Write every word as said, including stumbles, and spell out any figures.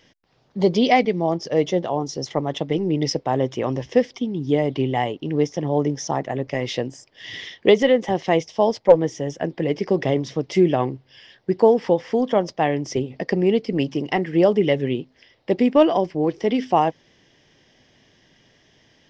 The D A demands urgent answers from Achabeng municipality on the fifteen-year delay in Western Holdings site allocations. Residents have faced false promises and political games for too long. We call for full transparency, a community meeting, and real delivery. The people of Ward thirty-five